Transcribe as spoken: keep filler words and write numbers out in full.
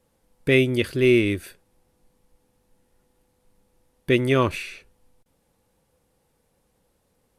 Beinjachlev, Benyosh,